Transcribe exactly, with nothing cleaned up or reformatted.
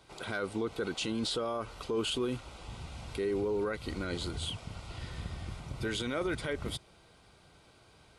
have looked at a chainsaw closely, okay, will recognize this. There's another type of